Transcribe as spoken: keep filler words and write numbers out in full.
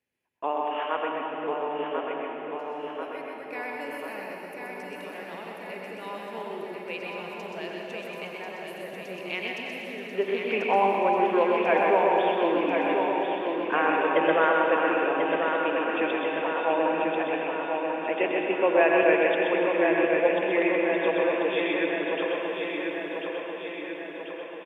of having of having regardless uh, regardless of whether or not it's an awful waiting to live just in that uncertainty anything. This has been ongoing for us and in the last in the last just in the last I did speak already about it already about this period of summer of this year.